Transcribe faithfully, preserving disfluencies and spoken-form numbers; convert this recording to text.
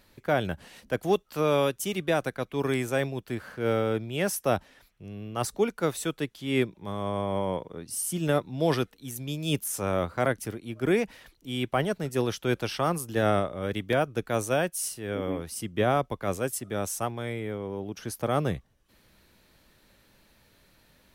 Уникально. Так вот, э, те ребята, которые займут их э, место, насколько все-таки э, сильно может измениться характер игры? И понятное дело, что это шанс для ребят доказать э, себя, показать себя с самой лучшей стороны.